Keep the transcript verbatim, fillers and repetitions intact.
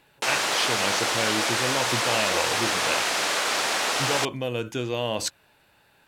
action, I suppose. There's a lot of dialogue, isn't there? Robert Mueller does ask